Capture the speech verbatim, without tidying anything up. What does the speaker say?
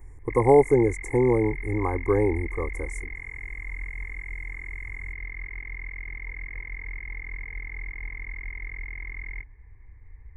But the whole thing is tingling in my brain, he protested.